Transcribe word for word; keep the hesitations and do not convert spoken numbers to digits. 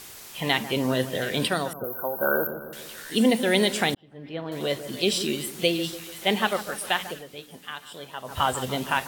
connecting with their internal stakeholders, even if they're in the trenches and dealing with the issues, they then have a perspective that they can actually have a positive impact